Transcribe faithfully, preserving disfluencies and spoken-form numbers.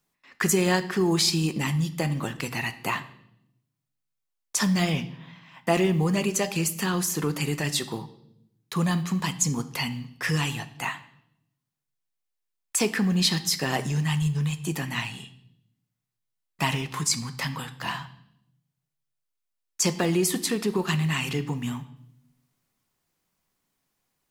그제야 그 옷이 낯익다는 걸 깨달았다. 첫날 나를 모나리자 게스트하우스로 데려다주고 돈 한 푼 받지 못한 그 아이였다. 체크무늬 셔츠가 유난히 눈에 띄던 아이. 나를 보지 못한 걸까? 재빨리 숯을 들고 가는 아이를 보며